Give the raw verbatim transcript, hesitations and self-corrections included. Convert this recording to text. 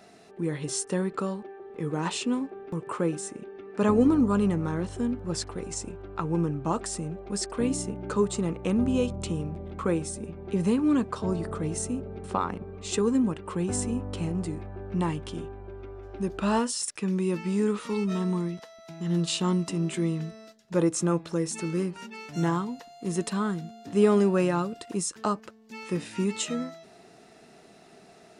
We are hysterical, irrational, or crazy. But a woman running a marathon was crazy. A woman boxing was crazy. Coaching an N B A team, crazy. If they want to call you crazy, fine. Show them what crazy can do. Nike. The past can be a beautiful memory, an enchanting dream, but it's no place to live. Now is the time. The only way out is up. The future